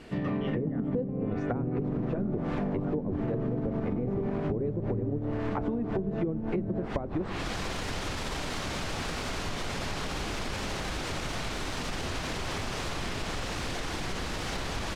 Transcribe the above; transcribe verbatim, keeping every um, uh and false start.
Usted me está escuchando, esto a usted le pertenece, por eso ponemos a su disposición estos espacios.